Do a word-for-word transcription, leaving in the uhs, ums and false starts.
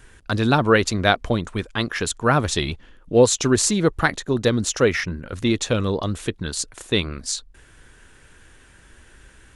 and elaborating that point with anxious gravity was to receive a practical demonstration of the eternal unfitness of things.